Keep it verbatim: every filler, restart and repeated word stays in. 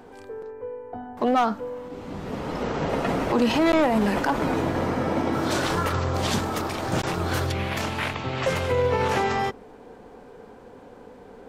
엄마, 우리 해외여행 갈까?